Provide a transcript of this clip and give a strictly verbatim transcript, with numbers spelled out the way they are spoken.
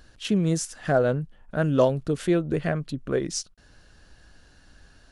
She missed Helen and longed to fill the empty place.